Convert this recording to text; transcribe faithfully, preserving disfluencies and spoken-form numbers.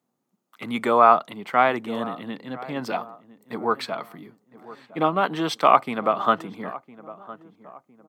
and you go out and you try it again, and it, and it pans out. It works out for you. You know, I'm not just talking about hunting here.